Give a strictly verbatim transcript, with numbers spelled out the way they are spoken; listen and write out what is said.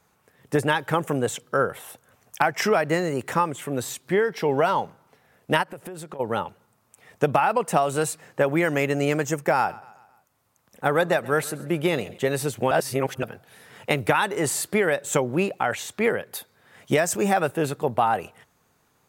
does not come from this earth. Our true identity comes from the spiritual realm, not the physical realm. The Bible tells us that we are made in the image of God. I read that verse at the beginning, Genesis one, seven. And God is spirit, so we are spirit. Yes, we have a physical body.